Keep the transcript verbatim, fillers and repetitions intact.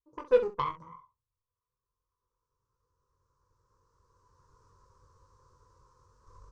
친구들이 많아요.